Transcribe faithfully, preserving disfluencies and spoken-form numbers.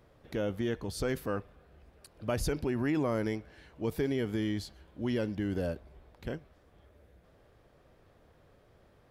uh, vehicle safer. By simply relining with any of these, we undo that. Okay.